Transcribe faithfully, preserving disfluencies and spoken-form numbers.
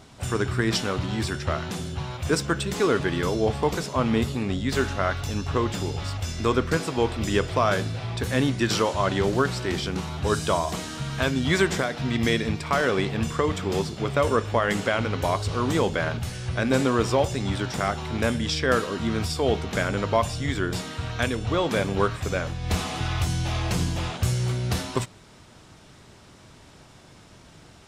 for the creation of the user track. This particular video will focus on making the user track in Pro Tools, though the principle can be applied to any digital audio workstation, or D A W. And the user track can be made entirely in Pro Tools without requiring Band in a Box or RealBand, and then the resulting user track can then be shared or even sold to Band in a Box users, and it will then work for them.